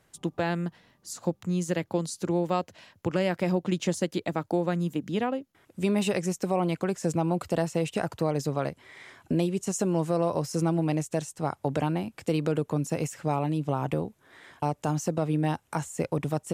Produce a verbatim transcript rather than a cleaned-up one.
vstupem schopní zrekonstruovat, podle jakého klíče se ti evakuovaní vybírali? Víme, že existovalo několik seznamů, které se ještě aktualizovaly. Nejvíce se mluvilo o seznamu ministerstva obrany, který byl dokonce i schválený vládou. A tam se bavíme asi o dvacet